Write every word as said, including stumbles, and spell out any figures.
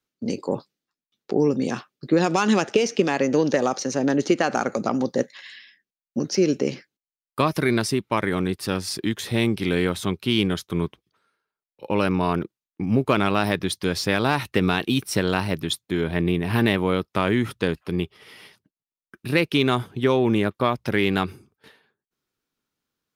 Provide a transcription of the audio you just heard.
niin kuin pulmia. Kyllähän vanhemmat keskimäärin tuntee lapsensa, en mä nyt sitä tarkoita, mutta, et, mutta silti. Katriina Sipari on itse asiassa yksi henkilö, jos on kiinnostunut olemaan mukana lähetystyössä ja lähtemään itse lähetystyöhön, niin häneen voi ottaa yhteyttä. Niin Regina, Jouni ja Katriina,